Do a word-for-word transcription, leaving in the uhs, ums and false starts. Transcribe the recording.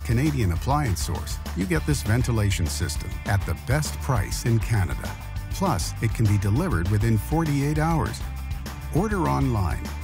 Canadian Appliance Source, you get this ventilation system at the best price in Canada. Plus, it can be delivered within forty-eight hours. Order online